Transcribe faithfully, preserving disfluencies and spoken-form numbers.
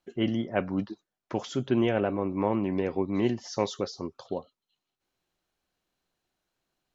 Elie Aboud pour soutenir l'amendement numéro mille cent soixante-trois.